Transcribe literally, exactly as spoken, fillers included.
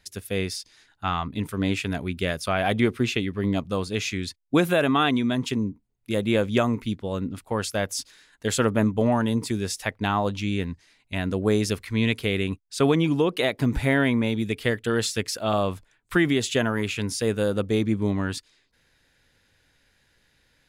face-to-face um, information that we get. So I, I do appreciate you bringing up those issues. With that in mind, you mentioned the idea of young people. And of course, that's they're sort of been born into this technology and and the ways of communicating. So when you look at comparing maybe the characteristics of previous generations, say the, the baby boomers,